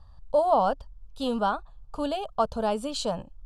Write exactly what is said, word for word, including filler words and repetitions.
OAuth किंवा खुले authorisation.